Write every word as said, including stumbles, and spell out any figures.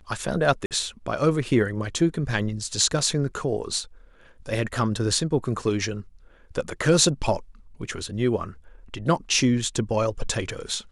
I found out this by overhearing my two companions discussing the cause. They had come to the simple conclusion that the cursed pot, which was a new one, did not choose to boil potatoes.